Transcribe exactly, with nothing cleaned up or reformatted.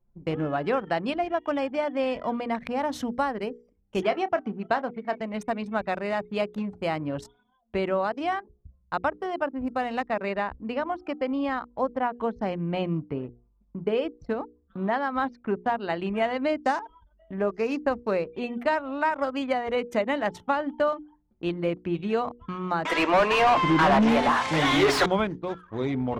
de Nueva York. Daniela iba con la idea de homenajear a su padre, que ya había participado, fíjate, en esta misma carrera hacía quince años. Pero Adrián, aparte de participar en la carrera, digamos que tenía otra cosa en mente. De hecho, nada más cruzar la línea de meta, lo que hizo fue hincar la rodilla derecha en el asfalto y le pidió matrimonio a Daniela. Y ese momento fue inmortal.